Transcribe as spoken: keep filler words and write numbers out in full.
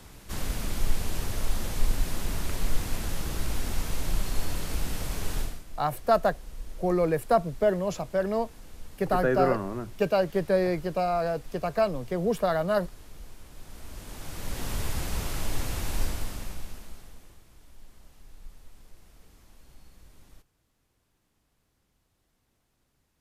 Αυτά τα κολολεφτά που παίρνω, όσα παίρνω και τα, και τα, τα, ναι. και τα, και τα, και τα, και τα κάνω και γούσταρα να...